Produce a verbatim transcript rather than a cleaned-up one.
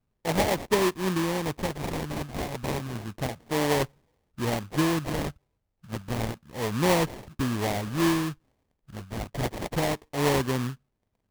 Ohio State, Indiana, Texas A and M, Alabama is the top four. You have Georgia, you've got Ole Miss, B Y U, you've got Texas Tech, Oregon,